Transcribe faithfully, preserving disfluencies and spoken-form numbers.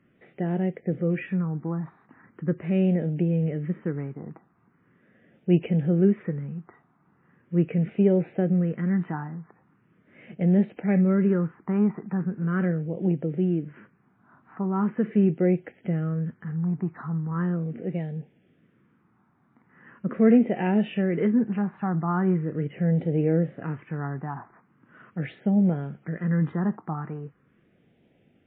ecstatic devotional bliss to the pain of being eviscerated. We can hallucinate. We can feel suddenly energized. In this primordial space, it doesn't matter what we believe. Philosophy breaks down and we become wild again. According to Asher, it isn't just our bodies that return to the earth after our death. Our soma, our energetic body,